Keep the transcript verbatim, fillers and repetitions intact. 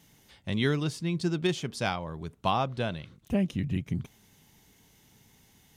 And you're listening to the Bishop's Hour with Bob Dunning. Thank you, Deacon.